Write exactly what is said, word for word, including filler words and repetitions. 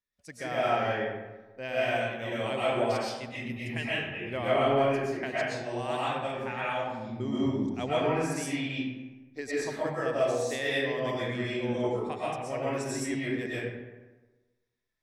It's a guy that, you know, I watched intently. You know, I wanted to catch a lot of how he moved. I wanted to see his comfort level standing on the green over putts. I wanted to see if